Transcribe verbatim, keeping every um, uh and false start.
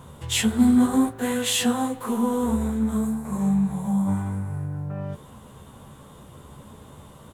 这么悲伤过了。